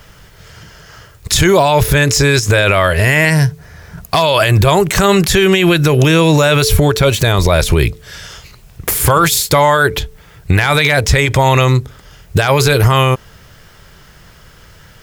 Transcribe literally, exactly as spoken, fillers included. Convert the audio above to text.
Two offenses that are eh. Oh, and don't come to me with the Will Levis four touchdowns last week. First start. Now they got tape on them. That was at home.